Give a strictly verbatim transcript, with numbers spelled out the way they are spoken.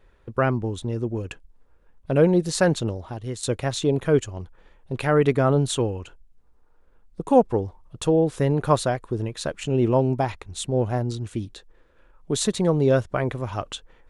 the brambles near the wood, and only the sentinel had his Circassian coat on and carried a gun and sword. The corporal, a tall, thin Cossack with an exceptionally long back and small hands and feet, was sitting on the earth bank of a hut